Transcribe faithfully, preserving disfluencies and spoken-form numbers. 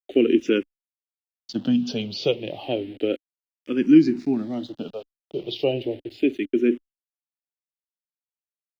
quality to to beat teams, certainly at home. But I think losing four in a row is a bit of a bit of a strange one for City, because it